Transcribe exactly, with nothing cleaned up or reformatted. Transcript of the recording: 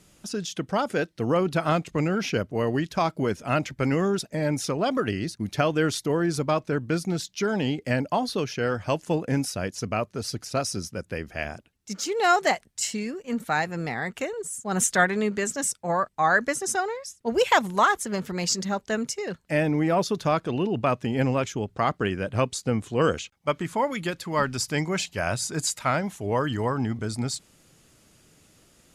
Message to Profit, the road to entrepreneurship, where we talk with entrepreneurs and celebrities who tell their stories about their business journey and also share helpful insights about the successes that they've had. Did you know that two in five Americans want to start a new business or are business owners? Well, we have lots of information to help them, too. And we also talk a little about the intellectual property that helps them flourish. But before we get to our distinguished guests, it's time for your new business.